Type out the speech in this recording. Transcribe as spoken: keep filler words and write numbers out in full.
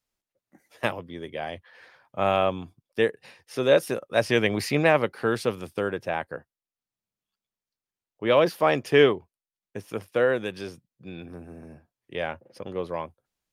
That would be the guy. Um, there. So that's the, that's the other thing. We seem to have a curse of the third attacker. We always find two. It's the third that just, yeah, something goes wrong.